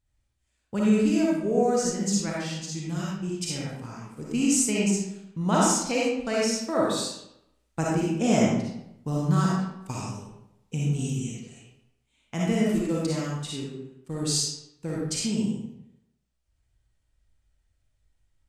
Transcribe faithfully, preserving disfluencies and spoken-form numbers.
When you hear of wars and insurrections, do not be terrified, for these things must take place first, but the end will not follow immediately. And then if we go down to verse thirteen,